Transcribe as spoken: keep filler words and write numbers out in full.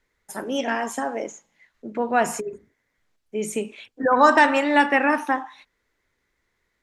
amigas, ¿sabes? Un poco así. Sí, sí. Luego también en la terraza